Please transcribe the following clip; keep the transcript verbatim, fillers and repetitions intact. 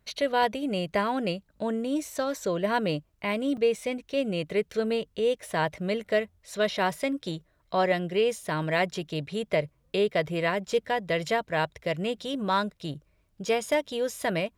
राष्ट्रवादी नेताओं ने उन्नीस सौ सोलह में एनी बेसेंट के नेतृत्व में एक साथ मिलकर स्वशासन की और अंग्रेज साम्राज्य के भीतर एक अधिराज्य का दर्जा प्राप्त करने की मांग की, जैसा कि उस समय